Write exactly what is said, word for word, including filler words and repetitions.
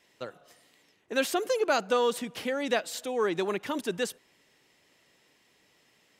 And there's something about those who carry that story that when it comes to this